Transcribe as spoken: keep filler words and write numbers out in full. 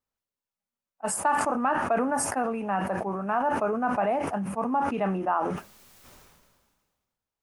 Està format per una escalinata coronada per una paret en forma piramidal.